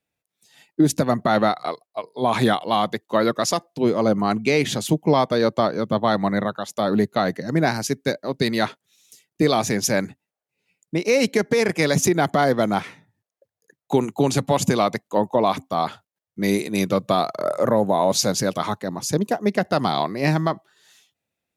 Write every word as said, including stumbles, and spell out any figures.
ystävänpäivälahjalaatikkoa, joka sattui olemaan geisha-suklaata, jota, jota vaimoni rakastaa yli kaiken. Ja minähän sitten otin ja tilasin sen. Niin eikö perkele sinä päivänä, kun, kun se postilaatikkoon kolahtaa, niin, niin tota, rouva ole sen sieltä hakemassa. Ja mikä, mikä tämä on? Niin eihän mä,